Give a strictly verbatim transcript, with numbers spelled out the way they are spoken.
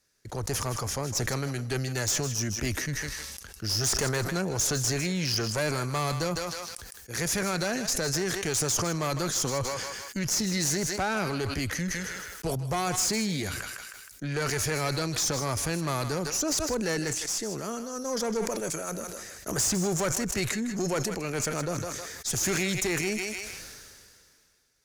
les comtés francophones. C'est quand même une domination du P Q. Jusqu'à maintenant, on se dirige vers un mandat référendaire, c'est-à-dire que ce sera un mandat qui sera utilisé par le P Q pour bâtir le référendum qui sera en fin de mandat. Tout ça, c'est pas de la, la fiction. Là. Non, non, non, j'en veux pas de référendum. Non, mais si vous votez P Q, vous votez pour un référendum. Ce fut réitéré